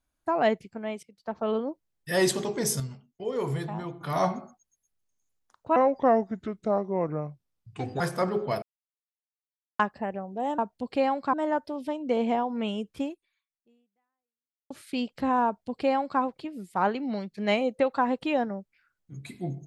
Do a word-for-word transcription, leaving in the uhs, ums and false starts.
elétrico, não é isso que tu tá falando? É isso que eu tô pensando. Ou eu vendo Tá. meu carro, Qual é o carro que tu tá agora? tô com a S W quatro. Ah, caramba, é porque é um carro melhor tu vender realmente. E tu fica, porque é um carro que vale muito, né? E teu carro é que ano? O que- o